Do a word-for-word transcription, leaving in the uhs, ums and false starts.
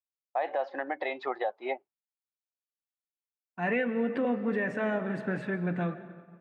भाई दस मिनट में ट्रेन छूट जाती है। अरे वो तो अब कुछ ऐसा स्पेसिफिक बताओ।